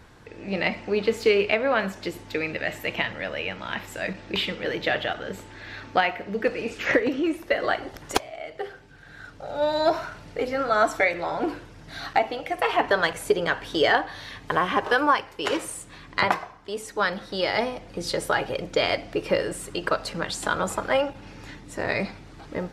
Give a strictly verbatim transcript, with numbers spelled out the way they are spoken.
you know, we just do, everyone's just doing the best they can really in life, so we shouldn't really judge others. Like, look at these trees, they're like dead. Oh, they didn't last very long. I think because I have them like sitting up here, and I have them like this, and this one here is just like dead because it got too much sun or something. So I'm